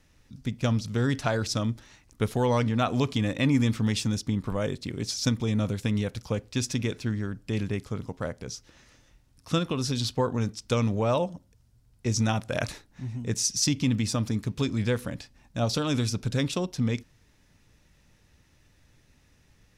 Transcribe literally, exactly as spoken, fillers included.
becomes very tiresome. Before long, you're not looking at any of the information that's being provided to you. It's simply another thing you have to click just to get through your day-to-day clinical practice. Clinical decision support, when it's done well, is not that. Mm-hmm. It's seeking to be something completely different. Now, certainly there's the potential to make